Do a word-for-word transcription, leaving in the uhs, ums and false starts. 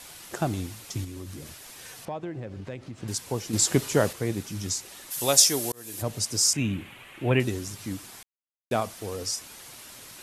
coming to you again. Father in heaven, thank you for this portion of Scripture. I pray that you just bless your word and help us to see what it is that you out for us